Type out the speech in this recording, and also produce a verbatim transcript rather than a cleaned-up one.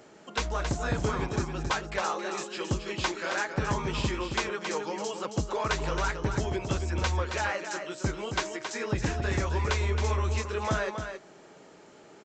Ти плаксивий, він різ без батька, але із чоловічим характером і щиро вірив, його муза покорить галактику. Він досі намагається досягнути всіх цілей, та його мрії вороги тримають.